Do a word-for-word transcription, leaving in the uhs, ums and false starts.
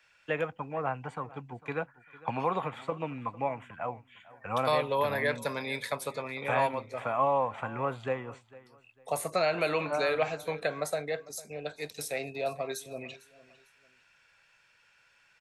اللي جابت مجموعه هندسه وطب وكده، هم برضه كانوا في صدمه من مجموعهم في الاول، اللي هو انا اه جايب اللي هو انا جايب تمانين. تمانين خمسة وتمانين، ايه العبط فاهم، ده؟ فاه فاللي هو ازاي يا اسطى. خاصة علم علوم تلاقي الواحد فيهم كان مثلا جايب تسعين، يقول لك ايه ال تسعين دي، يا نهار اسود، أنا مش